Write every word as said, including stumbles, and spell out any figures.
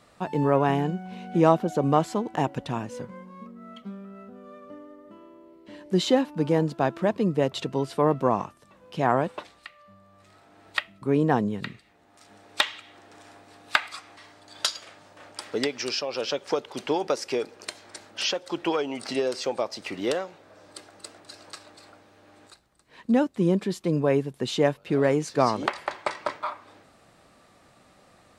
In Roanne, he offers a mussel appetizer. The chef begins by prepping vegetables for a broth: carrot, green onion. Vous voyez que je change à chaque fois de couteau parce que chaque couteau a une utilisation particulière. Note the interesting way that the chef purees garlic.